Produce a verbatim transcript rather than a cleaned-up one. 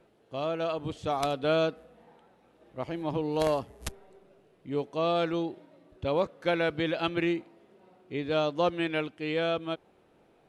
قال أبو السعادات رحمه الله: يقال توكل بالأمر إذا ضمن القيام